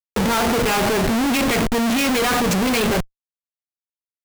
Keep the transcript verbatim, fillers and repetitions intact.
भाव से प्यार करती हूँ, ये कठपुंजी मेरा कुछ भी नहीं करता।